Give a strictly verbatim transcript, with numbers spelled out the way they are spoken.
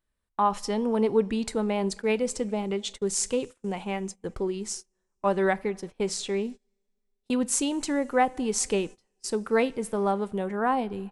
Often, when it would be to a man's greatest advantage to escape from the hands of the police or the records of history, he would seem to regret the escape, so great is the love of notoriety.